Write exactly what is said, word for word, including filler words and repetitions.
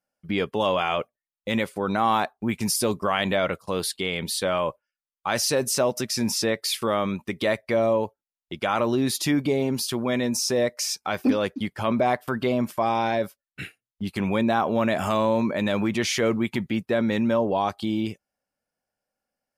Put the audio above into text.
be a blowout. And if we're not, we can still grind out a close game. So I said Celtics in six from the get-go. You got to lose two games to win in six. I feel like you come back for game five. You can win that one at home. And then we just showed we could beat them in Milwaukee.